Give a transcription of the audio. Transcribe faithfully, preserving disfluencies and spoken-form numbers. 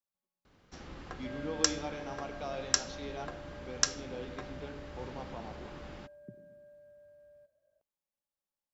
Hirurogeigarren hamarkadaren hasieran Berlinen eraiki zuten horma famatua.